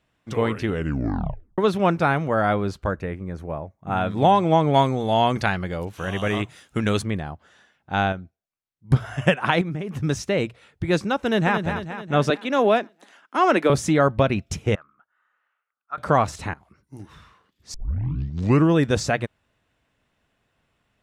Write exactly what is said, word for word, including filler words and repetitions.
going to anywhere. There was one time where I was partaking as well. Uh, mm-hmm. Long, long, long, long time ago for anybody who knows me now. Um, but I made the mistake because nothing had happened. happened. And I was like, you know what? I'm going to go see our buddy Tim across town. Oof. Literally the second